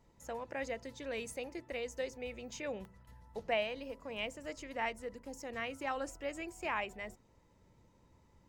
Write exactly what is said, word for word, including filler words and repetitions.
ao projeto de lei cento e três barra dois mil e vinte e um. O P L reconhece as atividades educacionais e aulas presenciais, né?